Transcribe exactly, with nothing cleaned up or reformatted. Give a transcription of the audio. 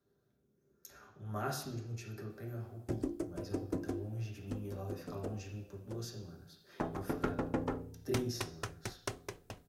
O máximo de motivo que eu tenho é a Rupi, mas a Rupi tá longe de mim e ela vai ficar longe de mim por duas semanas. Eu vou ficar três semanas.